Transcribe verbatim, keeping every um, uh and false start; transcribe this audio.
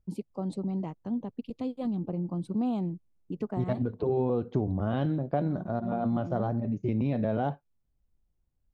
si konsumen datang tapi kita yang nyamperin konsumen gitu Iya kan. betul. Cuman kan eh, Mm-mm. masalahnya di sini adalah